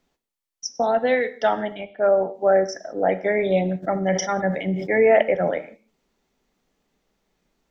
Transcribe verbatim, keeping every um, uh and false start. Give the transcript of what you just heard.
His father, Domenico, was a Ligurian from the town of Imperia, Italy.